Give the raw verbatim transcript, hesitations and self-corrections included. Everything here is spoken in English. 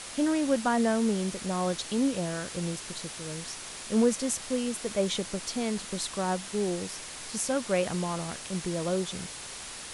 Henry would by no means acknowledge any error in these particulars, and was displeased that they should pretend to prescribe rules to so great a monarch and theologian.